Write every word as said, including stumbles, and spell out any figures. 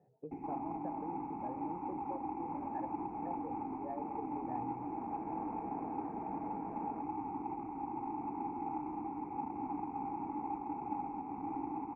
es famosa principalmente por sus artistas de actividades culturales.